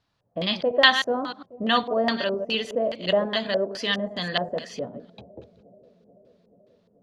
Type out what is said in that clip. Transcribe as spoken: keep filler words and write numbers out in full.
En este caso, no pueden producirse grandes reducciones en la sección.